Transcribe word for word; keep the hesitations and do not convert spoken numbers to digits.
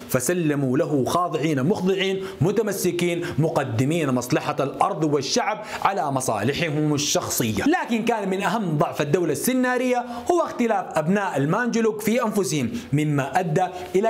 فسلموا له خاضعين مخضعين متمسكين مقدمين مصلحة الأرض والشعب على مصالحهم الشخصية. لكن كان من أهم ضعف الدولة السنارية هو اختلاف أبناء المانجلوك في أنفسهم، مما أدى إلى